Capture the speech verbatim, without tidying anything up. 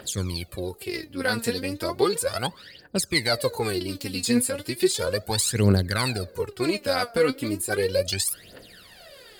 su Mipu, che durante l'evento a Bolzano ha spiegato come l'intelligenza artificiale può essere una grande opportunità per ottimizzare la gestione